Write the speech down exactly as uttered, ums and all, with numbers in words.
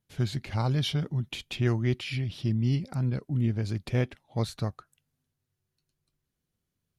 Physikalische und Theoretische Chemie an der Universität Rostock.